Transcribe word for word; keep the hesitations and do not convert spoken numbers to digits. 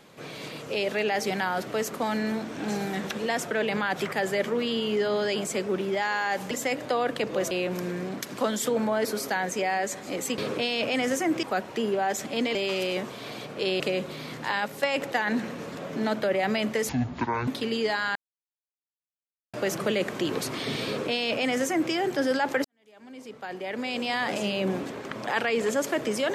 Eh, relacionados pues con mm, las problemáticas de ruido, de inseguridad del sector, que pues eh, consumo de sustancias eh, sí, eh, en ese sentido activas en el eh, eh, que afectan notoriamente su tranquilidad pues colectivos. Eh, en ese sentido, entonces la Personería Municipal de Armenia, eh, a raíz de esas peticiones